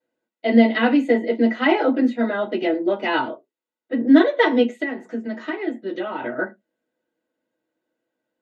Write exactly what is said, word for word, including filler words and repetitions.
And then Abby says, if Nakiah opens her mouth again, look out. But none of that makes sense because Nakiah is the daughter.